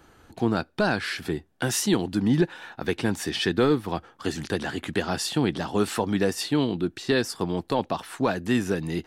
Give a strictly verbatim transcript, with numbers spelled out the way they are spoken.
qu'on n'a pas achevé. Ainsi, en deux mille, avec l'un de ses chefs-d'œuvre, résultat de la récupération et de la reformulation de pièces remontant parfois à des années,